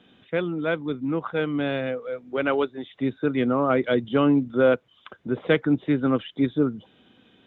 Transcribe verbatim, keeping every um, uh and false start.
fell in love with Nuchem uh, when I was in Shtisel. You know, I, I joined the, the second season of Shtisel